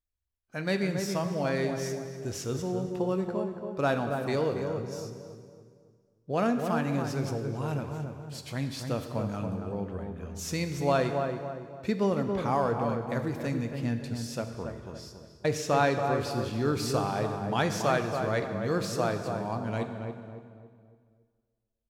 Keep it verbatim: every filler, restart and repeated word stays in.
And maybe in some ways this is a little political, but I don't feel it is. What I'm finding is there's a lot of strange stuff going on in the world right now. It seems like people that are in power are doing everything they can to separate us. My side versus your side, and my side is right and your side's wrong, and I